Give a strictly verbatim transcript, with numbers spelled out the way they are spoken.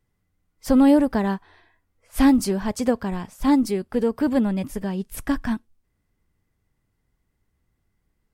その夜からさんじゅうはちどからさんじゅうきゅうどくぶの熱がいつかかん。